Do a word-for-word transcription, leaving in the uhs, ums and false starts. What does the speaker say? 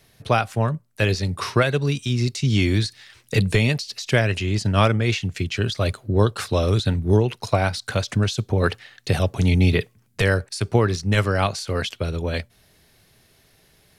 platform that is incredibly easy to use, advanced strategies and automation features like workflows and world-class customer support to help when you need it. Their support is never outsourced, by the way.